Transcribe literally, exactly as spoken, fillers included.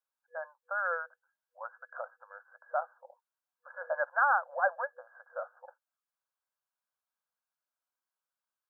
And third, was the customer successful? And if not, why weren't they successful?